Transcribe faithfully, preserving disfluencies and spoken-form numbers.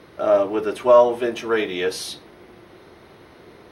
uh, with a twelve inch radius.